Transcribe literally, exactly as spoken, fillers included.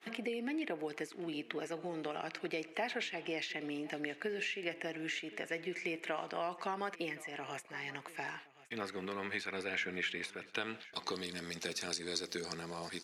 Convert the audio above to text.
Idején mennyire volt ez újító, ez a gondolat, hogy egy társasági eseményt, ami a közösséget erősít, az együttlétre ad alkalmat, ilyen célra használjanak fel? Én azt gondolom, hiszen az elsőn is részt vettem, akkor még nem mint egyházi vezető, hanem a